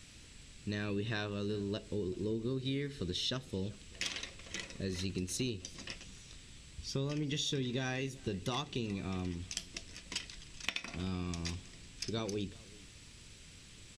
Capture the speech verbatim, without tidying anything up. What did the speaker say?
Now we have a little logo here for the shuffle, as you can see. So let me just show you guys the docking. Um, uh, forgot what you